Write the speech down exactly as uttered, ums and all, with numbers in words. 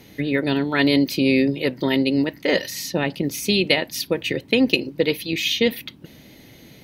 you're going to run into it blending with this. So I can see that's what you're thinking. But if you shift